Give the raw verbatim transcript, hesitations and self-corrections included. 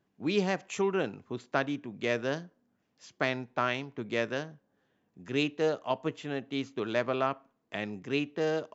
We have children who study together, spend time together, greater opportunities to level up, and greater